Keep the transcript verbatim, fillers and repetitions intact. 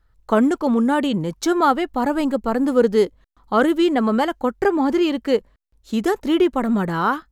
கண்ணுக்கு முன்னாடி நெஜமாவே பறவைங்க பறந்து வருது. அருவி நம்ம மேல கொட்டுற மாதிரி இருக்கு. இதான் த்ரீ டி படமாடா?